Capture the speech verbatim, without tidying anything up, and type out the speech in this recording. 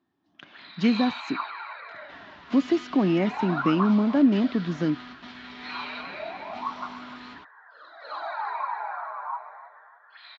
Diz assim: vocês conhecem bem o mandamento dos antigos.